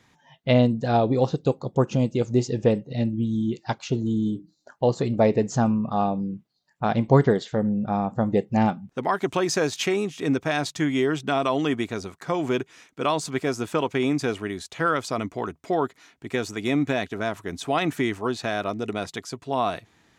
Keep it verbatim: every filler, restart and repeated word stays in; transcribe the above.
And uh, we also took opportunity of this event, and we actually also invited some um, uh, importers from uh, from Vietnam. The marketplace has changed in the past two years, not only because of COVID, but also because the Philippines has reduced tariffs on imported pork because of the impact of African swine fever has had on the domestic supply.